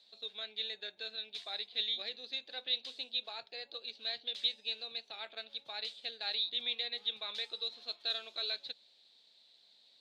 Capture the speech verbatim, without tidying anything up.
शुभमन गिल ने दस दस रन की पारी खेली। वहीं दूसरी तरफ रिंकू सिंह की बात करें तो इस मैच में बीस गेंदों में साठ रन की पारी खेल डाली। टीम इंडिया ने जिम्बाब्वे को दो सौ सत्तर रनों का लक्ष्य